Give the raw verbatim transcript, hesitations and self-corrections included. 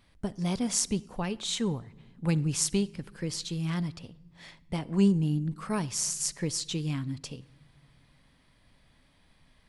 But let us be quite sure, when we speak of Christianity, that we mean Christ's Christianity.